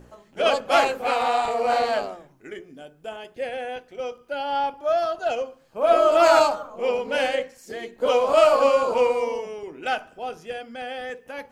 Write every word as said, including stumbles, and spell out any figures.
Goodbye, farewell. Lune Dunkerque, l'Octa Bordeaux. Oh, oh, au Mexico. Oh, oh, oh. La troisième est à